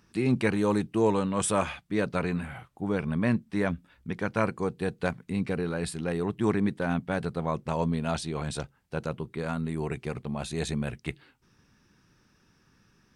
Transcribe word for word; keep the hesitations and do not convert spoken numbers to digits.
Inkeri oli tuolloin osa Pietarin kuvernementtia, mikä tarkoitti, että inkeriläisillä ei ollut juuri mitään päätäntävaltaa omiin asioihinsa. Tätä tukee Anni juuri kertomasi esimerkki.